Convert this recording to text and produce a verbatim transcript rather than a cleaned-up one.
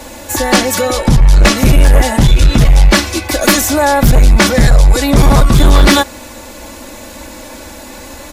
Let's go, leave it, cause this love ain't real. What do you want doing?